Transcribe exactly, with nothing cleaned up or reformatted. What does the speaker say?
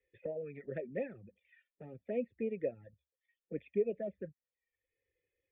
following it right now. But uh, thanks be to God, which giveth us the